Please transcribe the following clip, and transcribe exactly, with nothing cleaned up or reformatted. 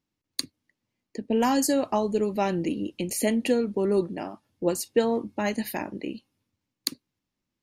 The Palazzo Aldrovandi in central Bologna was built by the family.